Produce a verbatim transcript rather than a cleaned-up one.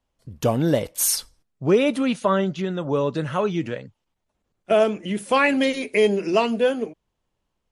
Don Letts. Where do we find you in the world, and how are you doing? Um, you find me in London.